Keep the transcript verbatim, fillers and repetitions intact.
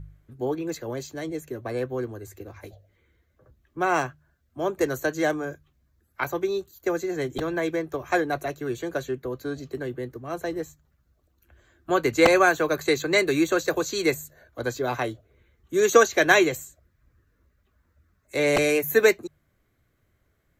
ボーリングしか応援しないんですけど、バレーボールもですけど、はい。まあ、モンテのスタジアム、遊びに来てほしいですね。いろんなイベント、春、夏、秋、冬、春夏秋冬を通じてのイベント満載です。モンテ ジェイワン 昇格して初年度優勝してほしいです。私は、はい。優勝しかないです。えー、すべて、